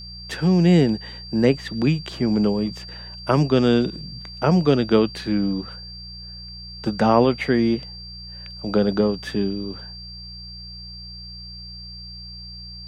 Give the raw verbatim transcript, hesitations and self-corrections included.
Tune in next week, humanoids. I'm gonna I'm gonna go to the Dollar Tree. I'm gonna go to